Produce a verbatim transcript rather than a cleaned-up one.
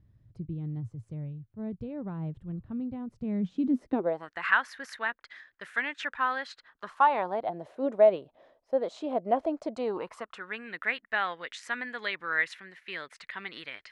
to be unnecessary, for a day arrived when, coming downstairs, she discovered that the house was swept, the furniture polished, the fire lit, and the food ready, so that she had nothing to do except to ring the great bell which summoned the laborers from the fields to come and eat it.